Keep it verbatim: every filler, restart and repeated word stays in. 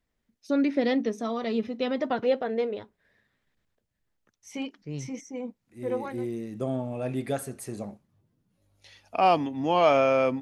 son diferentes ahora y efectivamente a partir de pandemia. Sí, Sí. sí, sí. Pero bueno. Et, et dans la Liga cette saison. Ah, m- moi, euh,